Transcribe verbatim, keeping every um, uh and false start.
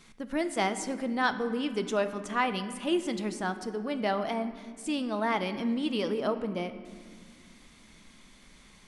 The princess, who could not believe the joyful tidings, hastened herself to the window and, seeing Aladdin, immediately opened it.